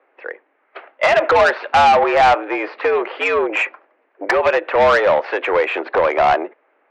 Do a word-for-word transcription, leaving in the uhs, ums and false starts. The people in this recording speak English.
three. And of course, uh, we have these two huge gubernatorial situations going on.